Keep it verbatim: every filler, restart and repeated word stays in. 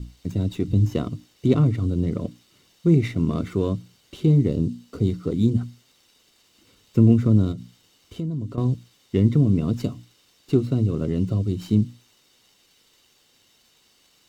大家去分享第二章的内容。为什么说天人可以合一呢？曾公说呢，天那么高，人这么渺小，就算有了人造卫星，